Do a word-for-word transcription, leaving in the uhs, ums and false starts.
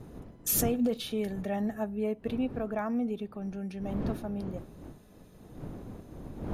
Save the Children avvia i primi programmi di ricongiungimento familiare.